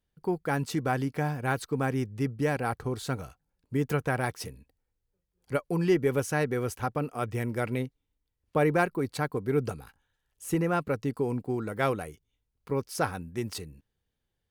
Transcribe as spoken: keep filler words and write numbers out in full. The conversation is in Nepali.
को कान्छी बालिका राजकुमारी दिव्या राठोरसँग मित्रता राख्छिन् र उनले व्यवसाय व्यवस्थापन अध्ययन गर्ने परिवारको इच्छाको विरुद्धमा सिनेमाप्रतिको उनको लगाउलाई प्रोत्साहन दिन्छिन्।